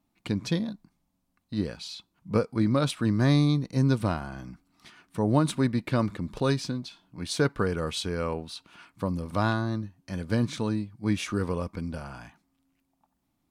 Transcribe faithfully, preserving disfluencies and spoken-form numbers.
Content? Yes, but we must remain in the vine. For once we become complacent, we separate ourselves from the vine, and eventually we shrivel up and die.